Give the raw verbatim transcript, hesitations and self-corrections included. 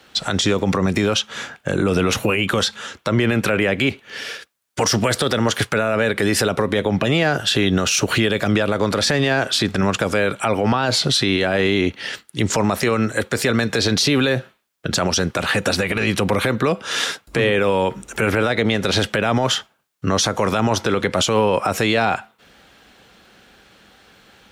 han sido comprometidos, eh, lo de los jueguicos también entraría aquí. Por supuesto, tenemos que esperar a ver qué dice la propia compañía, si nos sugiere cambiar la contraseña, si tenemos que hacer algo más, si hay información especialmente sensible. Pensamos en tarjetas de crédito, por ejemplo, pero, pero es verdad que mientras esperamos nos acordamos de lo que pasó hace ya